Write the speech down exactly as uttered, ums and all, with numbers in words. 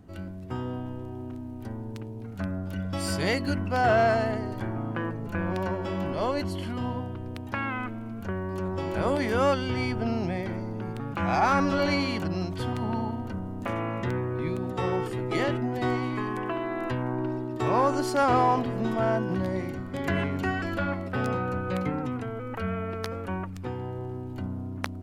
Say goodbye. Oh, no, it's true. No, you're leaving me. I'm leaving too. You won't forget me or the sound of my name.